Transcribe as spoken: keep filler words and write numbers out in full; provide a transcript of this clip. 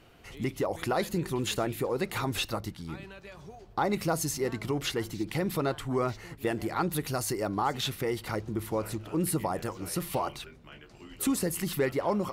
legt ihr auch gleich den Grundstein für eure Kampfstrategie. Eine Klasse ist eher die grobschlächtige Kämpfernatur, während die andere Klasse eher magische Fähigkeiten bevorzugt und so weiter und so fort. Zusätzlich wählt ihr auch noch